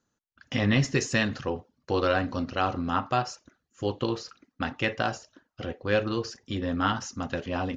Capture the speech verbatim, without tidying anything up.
En este centro podrá encontrar mapas, fotos, maquetas, recuerdos y demás material